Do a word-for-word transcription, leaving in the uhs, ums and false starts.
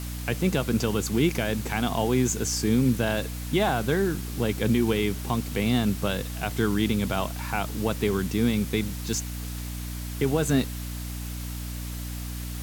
I think up until this week, I'd kind of always assumed that, yeah, they're like a new wave punk band, but after reading about how what they were doing, they just, it wasn't,